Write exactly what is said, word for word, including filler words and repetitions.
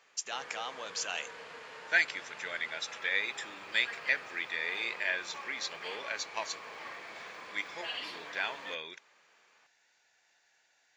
dot com website. Thank you for joining us today to make every day as reasonable as possible. We hope you will download